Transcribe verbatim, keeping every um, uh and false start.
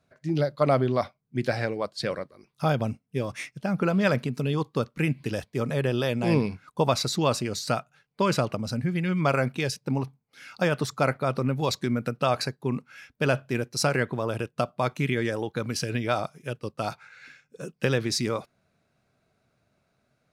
niillä kanavilla, mitä he haluavat seurata. Aivan, joo. Ja tämä on kyllä mielenkiintoinen juttu, että printtilehti on edelleen näin mm. kovassa suosiossa. Toisaalta mä sen hyvin ymmärränkin ja sitten mulla ajatus karkaa tuonne vuosikymmenten taakse, kun pelättiin, että sarjakuvalehdet tappaa kirjojen lukemisen ja, ja tota, televisio